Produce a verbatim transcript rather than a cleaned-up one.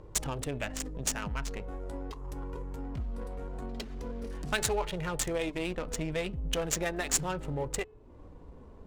It's time to invest in sound masking. Thanks for watching how to A V dot T V. Join us again next time for more tips.